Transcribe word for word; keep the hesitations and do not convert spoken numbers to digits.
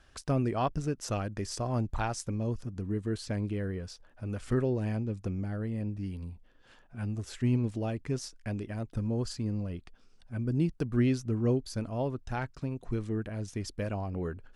On the opposite side they saw and passed the mouth of the river Sangarius, and the fertile land of the Mariandyni, and the stream of Lycus, and the Anthemosian lake. And beneath the breeze the ropes and all the tackling quivered as they sped onward.